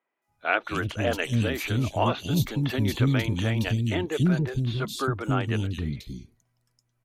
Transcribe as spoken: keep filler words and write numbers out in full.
After its annexation, Austin continued to maintain an independent suburban identity.